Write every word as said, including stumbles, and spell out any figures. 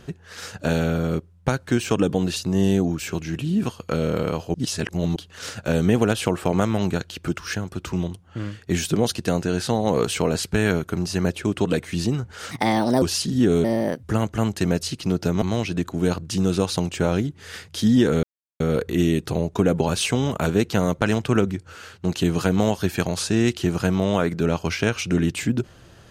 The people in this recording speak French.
Euh, pas que sur de la bande dessinée ou sur du livre, euh, euh, mais voilà sur le format manga qui peut toucher un peu tout le monde. Mmh. Et justement, ce qui était intéressant euh, sur l'aspect, euh, comme disait Mathieu, autour de la cuisine, euh, on a aussi euh, euh... plein plein de thématiques, notamment j'ai découvert Dinosaur Sanctuary qui euh, est en collaboration avec un paléontologue, donc qui est vraiment référencé, qui est vraiment avec de la recherche, de l'étude.